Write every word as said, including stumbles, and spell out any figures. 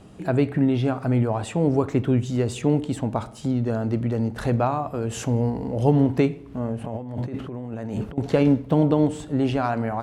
Avec une légère amélioration, on voit que les taux d'utilisation qui sont partis d'un début d'année très bas euh, sont remontés, euh, sont remontés tout au long de l'année. Donc il y a une tendance légère à l'amélioration.